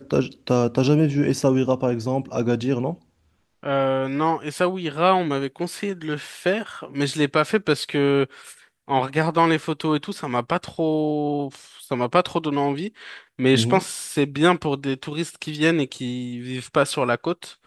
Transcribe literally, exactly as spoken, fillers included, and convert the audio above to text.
T'as, t'as- t'as jamais vu Essaouira par exemple, Agadir, non? Euh, non, et ça, oui, Ra, on m'avait conseillé de le faire, mais je l'ai pas fait parce que en regardant les photos et tout, ça m'a pas trop, ça m'a pas trop donné envie. Mais je pense Mhm. que c'est bien pour des touristes qui viennent et qui vivent pas sur la côte.